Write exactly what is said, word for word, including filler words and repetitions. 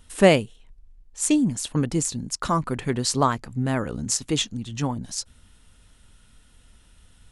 Faye, seeing us from a distance, conquered her dislike of Marilyn sufficiently to join us.